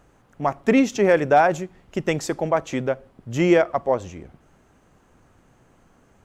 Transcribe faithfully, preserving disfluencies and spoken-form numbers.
Uma triste realidade que tem que ser combatida dia após dia.